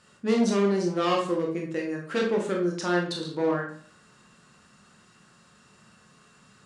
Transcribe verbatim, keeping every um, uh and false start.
Min's own is an awful looking thing, a cripple from the time 'twas born.